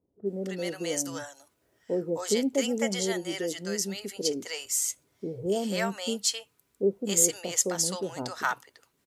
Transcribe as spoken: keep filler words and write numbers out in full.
primeiro, primeiro mês do ano. Hoje é trinta de janeiro de dois mil e vinte e três. E realmente esse mês passou muito rápido.